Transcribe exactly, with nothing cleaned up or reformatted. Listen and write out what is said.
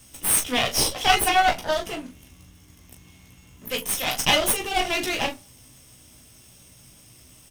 Stretch. Hi Zara, welcome. Big stretch. I will say that I hydrate. I